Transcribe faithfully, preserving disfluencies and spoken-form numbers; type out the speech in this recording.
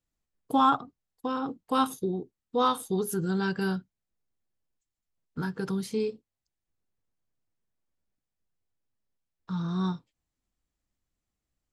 刮刮刮胡刮胡子的那个那个东西啊，